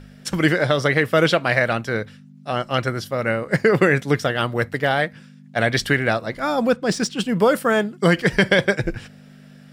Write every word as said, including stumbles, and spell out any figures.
somebody, I was like, hey, Photoshop my head onto uh, onto this photo where it looks like I'm with the guy. And I just tweeted out like, oh, I'm with my sister's new boyfriend. Like,